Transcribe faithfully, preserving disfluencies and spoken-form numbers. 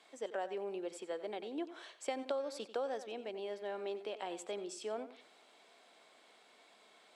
del Radio Universidad de Nariño. Sean todos y todas bienvenidos nuevamente a esta emisión